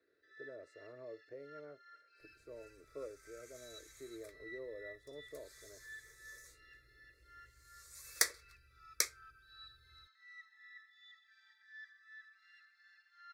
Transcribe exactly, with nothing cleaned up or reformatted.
det där. Så han har pengarna som företrädarna Sirén och Göransson saknar.